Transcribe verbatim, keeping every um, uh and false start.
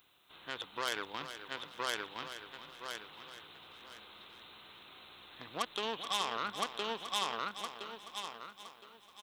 There's a brighter one. There's a brighter one. Brighter one. And what those are, what those are, what those are.